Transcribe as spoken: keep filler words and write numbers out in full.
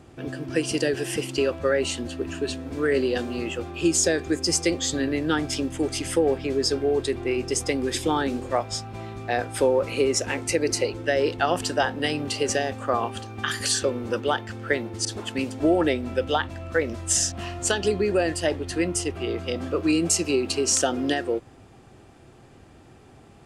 and completed over fifty operations, which was really unusual. He served with distinction, and in nineteen forty-four he was awarded the Distinguished Flying Cross uh, for his activity. They, after that, named his aircraft Achtung, the Black Prince, which means warning, the Black Prince. Sadly, we weren't able to interview him, but we interviewed his son Neville.